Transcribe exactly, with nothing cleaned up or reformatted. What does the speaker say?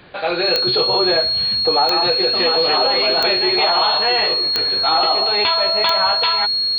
कुछ हो जाए तुम्हारे जैसे अच्छे हाथ है, तो एक पैसे के हाथ है।